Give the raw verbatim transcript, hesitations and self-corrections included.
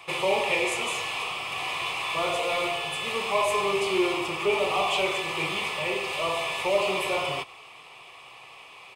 control cases, but um, it's even possible to, to print an object with a heat height of fourteen centimeters.